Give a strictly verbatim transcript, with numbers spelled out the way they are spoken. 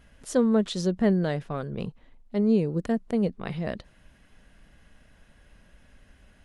So much as a penknife on me, and you with that thing at my head.